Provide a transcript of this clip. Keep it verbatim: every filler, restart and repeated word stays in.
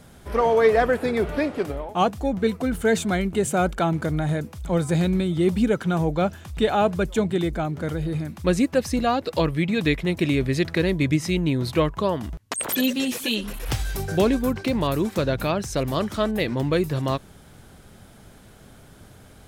आपको बिल्कुल fresh mind के साथ काम करना है और जहन में ये भी रखना होगा कि आप बच्चों के लिए काम कर रहे हैं। मज़ीद तफसीलात और वीडियो देखने के लिए विजिट करें B B C news dot com. B B C Bollywood के मारूफ अदाकार सलमान खान ने मुंबई धमाका